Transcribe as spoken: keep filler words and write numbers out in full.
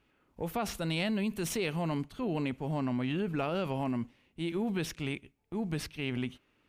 Och fastän ni ännu inte ser honom tror ni på honom och jublar över honom i obeskri- obeskrivlig